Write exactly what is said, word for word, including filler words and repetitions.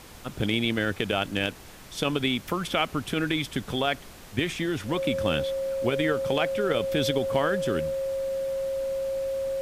Panini America dot net. Some of the first opportunities to collect this year's rookie class. Whether you're a collector of physical cards or a